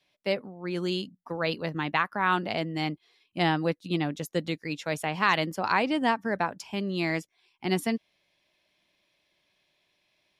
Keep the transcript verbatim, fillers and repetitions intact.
fit really great with my background. And then um, with, you know, just the degree choice I had. And so I did that for about ten years. And essentially,